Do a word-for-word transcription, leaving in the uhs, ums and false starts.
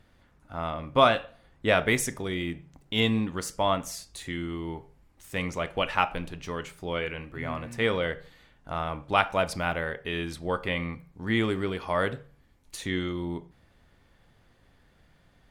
Um, but yeah, basically in response to things like what happened to George Floyd and Breonna mm-hmm. Taylor, um, Black Lives Matter is working really, really hard to